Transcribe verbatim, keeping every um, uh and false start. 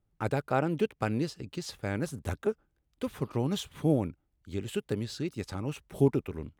اداکارن دیت پننس أکس فینس دکہٕ تہٕ پھٹروونس فون ییٚلہ سہ تٔمس سۭتۍ یژھان اوس فوٹو تلن۔